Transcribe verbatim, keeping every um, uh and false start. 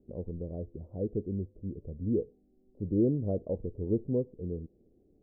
und auch im Bereich der Hightech-Industrie etabliert. Zudem hat auch der Tourismus in den